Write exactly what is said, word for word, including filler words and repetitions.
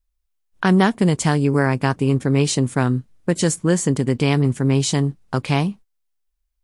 I'm not gonna tell you where I got the information from, but just listen to the damn information, okay?